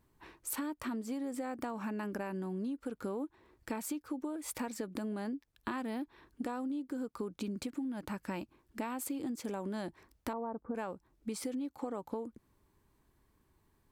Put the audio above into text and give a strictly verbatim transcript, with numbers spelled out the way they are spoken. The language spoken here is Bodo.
सा थामजि रोजा दावहा नांग्रा नङिफोरखौ गासैखौबो सिथारजोबदोंमोन आरो गावनि गोहोखौ दिन्थिफुंनो थाखाय गासै ओनसोलावनो टावारफोराव बिसोरनि खर'खौ